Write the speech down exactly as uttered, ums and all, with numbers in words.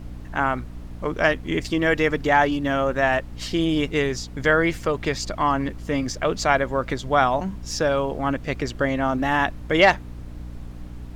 Um, if you know David Gao, you know that he is very focused on things outside of work as well. So I want to pick his brain on that. But yeah.